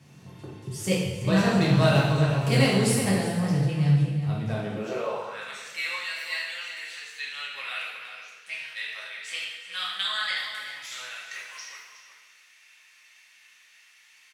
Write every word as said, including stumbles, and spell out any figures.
Sí. Vais a flipar las cosas. ¿Qué me gusta que hablemos de cine a mí? A mí también, pero eso lo... Además es que hoy hace años que se estrenó el Volar. Venga, eh, padre. Sí, no, no adelantemos. No adelantemos.